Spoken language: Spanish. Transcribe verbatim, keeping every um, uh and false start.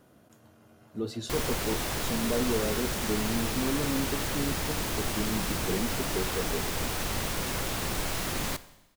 Los isótopos son variedades del mismo elemento químico que tienen diferente peso atómico.